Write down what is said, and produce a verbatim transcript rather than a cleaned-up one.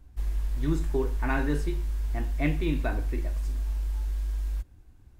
used for analgesic and anti-inflammatory action.